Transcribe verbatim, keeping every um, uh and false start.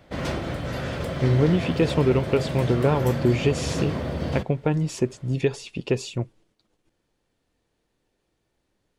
Une modification de l'emplacement de l'arbre de Jessé accompagne cette diversification.